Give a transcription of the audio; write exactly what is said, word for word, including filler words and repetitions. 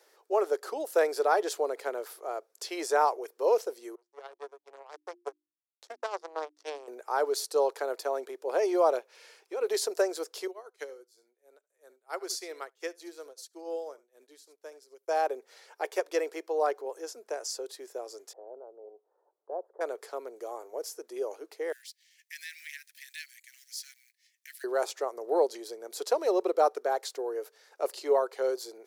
One of the cool things that I just want to kind of uh, tease out with both of you, the idea that, you know, I think that twenty nineteen, I was still kind of telling people, hey, you ought to, you ought to do some things with Q R codes, and, and, and I was seeing my kids use them at school and, and do some things with that, and I kept getting people like, well, isn't that so two thousand ten? I mean, that's kind of come and gone. What's the deal? Who cares? And then we had the pandemic, and all of a sudden, every restaurant in the world's using them. So tell me a little bit about the backstory of, of Q R codes and,